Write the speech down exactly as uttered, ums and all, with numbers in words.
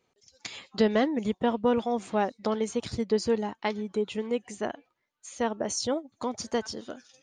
De même, l'hyperbole renvoie dans les écrits de Zola à l'idée d'une exacerbation quantitative.